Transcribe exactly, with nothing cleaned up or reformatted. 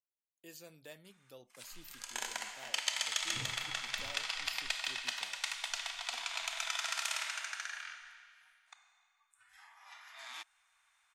És endèmic del Pacífic oriental, de clima tropical i subtropical.